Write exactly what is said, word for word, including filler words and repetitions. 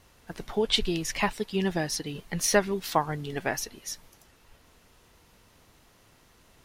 at the Portuguese Catholic University and several foreign universities.